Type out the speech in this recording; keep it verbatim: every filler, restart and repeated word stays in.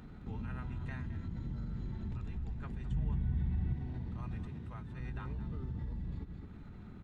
uống Arabica, tôi thích uống cà phê chua, còn này thích cà phê đắng.